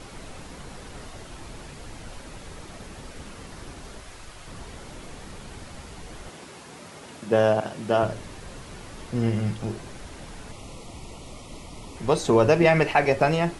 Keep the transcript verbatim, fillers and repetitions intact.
ده ده م- م. بص، هو ده بيعمل حاجة تانية.